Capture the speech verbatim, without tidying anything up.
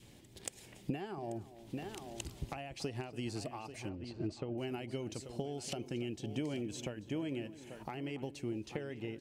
Now, now I actually have these as options, and so when I go to pull something into doing, to start doing it, I'm able to interrogate